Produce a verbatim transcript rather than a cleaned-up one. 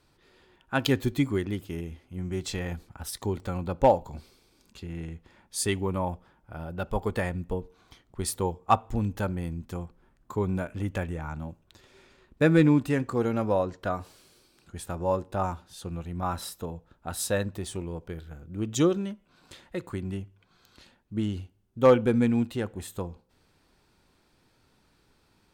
Anche a tutti quelli che invece ascoltano da poco, che seguono uh, da poco tempo questo appuntamento con l'italiano. Benvenuti ancora una volta. Questa volta sono rimasto assente solo per due giorni e quindi vi do il benvenuti a questo